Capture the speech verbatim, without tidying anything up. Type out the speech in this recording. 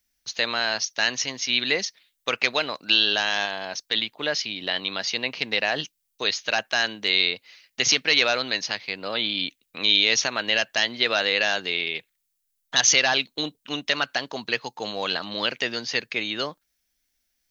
temas tan sensibles, porque bueno, las películas y la animación en general, pues tratan de, de siempre llevar un mensaje, ¿no? Y, y esa manera tan llevadera de hacer algo, un, un tema tan complejo como la muerte de un ser querido,